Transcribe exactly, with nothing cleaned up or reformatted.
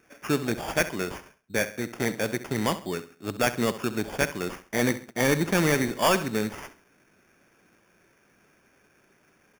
privilege checklist that they came that they came up with, the black male privilege checklist. And it, and every time we have these arguments,